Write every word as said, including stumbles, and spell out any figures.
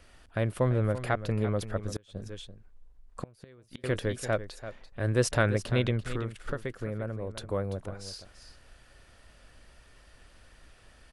I informed them of Captain Nemo's proposition. Conseil was eager to accept, and this time the Canadian proved perfectly amenable to going with us.